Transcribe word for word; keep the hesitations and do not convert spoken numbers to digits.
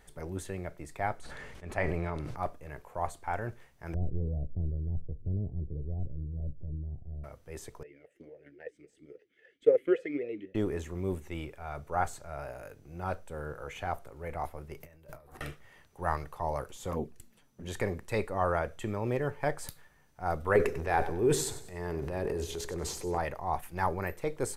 by loosening up these caps and tightening them up in a cross pattern, and that will uh, kind of knock the center onto the rod and let them uh, uh, basically uh, flow there nice and smooth. So the first thing we need to do is remove the uh, brass uh, nut or, or shaft right off of the end of the ground collar. So we're just going to take our uh, two millimeter hex, uh, break that loose, and that is just going to slide off. Now when I take this